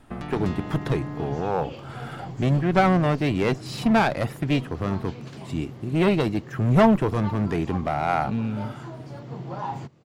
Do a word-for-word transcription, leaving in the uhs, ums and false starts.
조금 이제 붙어 있고, 민주당은 어제 옛 신화 에스비조선소 부지, 여기가 이제 중형 조선소인데 이른바 음.